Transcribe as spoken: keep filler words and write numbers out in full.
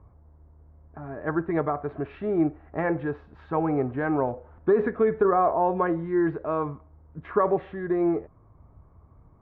uh, everything about this machine and just sewing in general. Basically, throughout all my years of troubleshooting